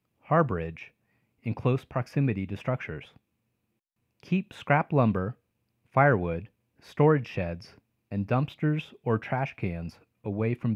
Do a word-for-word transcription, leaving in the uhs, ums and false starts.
harborage, in close proximity to structures. Keep scrap lumber, firewood, storage sheds, and dumpsters or trash cans away from